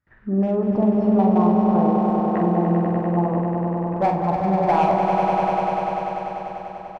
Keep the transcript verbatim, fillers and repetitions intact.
Moved into my mom's place, and then, you know, went up and about.